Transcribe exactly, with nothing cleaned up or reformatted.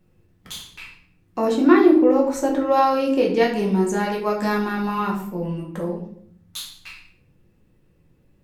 Okimanyi ku lwokusatu lwa wiiki ejja ge mazaalibwa ga maama waffe omuto?